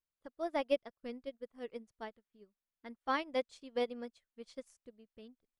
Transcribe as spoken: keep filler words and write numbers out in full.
Suppose I get acquainted with her in spite of you, and find that she very much wishes to be painted.